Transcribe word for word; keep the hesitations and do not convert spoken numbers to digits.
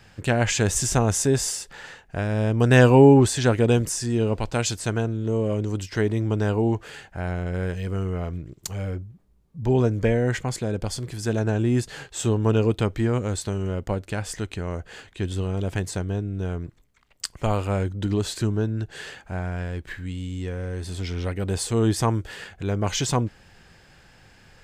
Cash six cent six. Euh, Monero aussi, j'ai regardé un petit reportage cette semaine là, au niveau du trading. Monero, euh, il y avait un euh, euh, Bull and Bear, je pense que la, la personne qui faisait l'analyse sur Monerotopia, euh, c'est un euh, podcast là, qui, a, qui a duré la fin de semaine euh, par euh, Douglas Stewman. Euh, et puis, euh, c'est ça, je, je regardais ça. Il semble, le marché semble